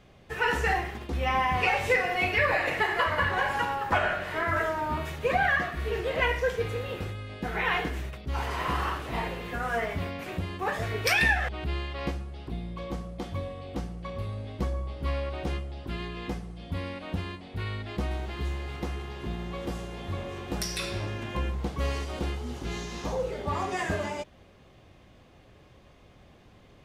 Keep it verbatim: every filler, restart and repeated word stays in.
Husband. Yeah. Get to when they do it. Girl. Yeah. You gotta push it to me. All right. Ah, very good. Push it. Yeah.